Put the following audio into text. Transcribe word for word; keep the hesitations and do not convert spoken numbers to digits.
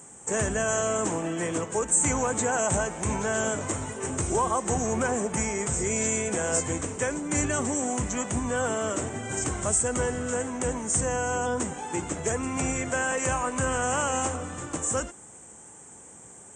سلام للقدس وجاهدنا، وأبو مهدي فينا بالدم له جدنا، قسما لن ننساه بالدم بايعنا.